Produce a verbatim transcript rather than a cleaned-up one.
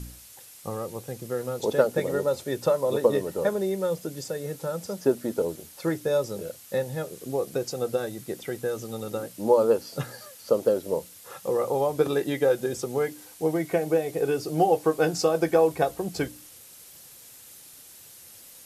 All right, well, thank you very much, well, Jack. Thank, thank you very much for your time. I'll no let you. How many emails did you say you had to answer? Still three thousand. three thousand? Yeah. And how? What? That's in a day? You'd get three thousand in a day? More or less. Sometimes more. All right, well, I better let you go do some work. When we came back, it is more from inside the Gold Cup from two.